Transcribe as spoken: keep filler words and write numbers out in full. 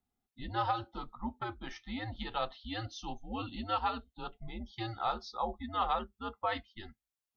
Innerhalb der Gruppe bestehen Hierarchien sowohl innerhalb der Männchen als auch innerhalb der Weibchen.